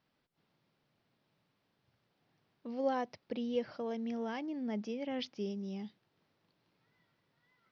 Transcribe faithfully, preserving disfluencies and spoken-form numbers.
влад приехала миланин на день рождения